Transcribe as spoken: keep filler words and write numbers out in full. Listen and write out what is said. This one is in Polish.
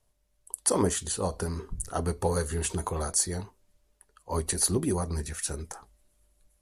Co myślisz o tym, aby Połę wziąć na kolację? Ojciec lubi ładne dziewczęta.